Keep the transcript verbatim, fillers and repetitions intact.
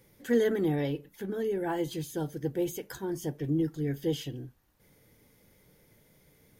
Preliminary, familiarize yourself with the basic concept of nuclear fission.